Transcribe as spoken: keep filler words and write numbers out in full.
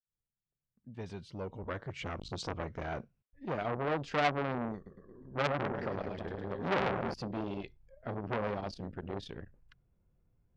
visits local record shops and stuff like that. Yeah, a world-traveling record collector really wants to be a really awesome producer.